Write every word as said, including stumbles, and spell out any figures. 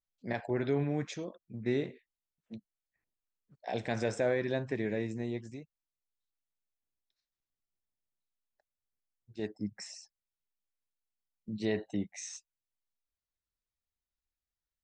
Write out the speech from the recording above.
Me acuerdo mucho de, ¿alcanzaste a ver el anterior a Disney X D? Jetix, Jetix.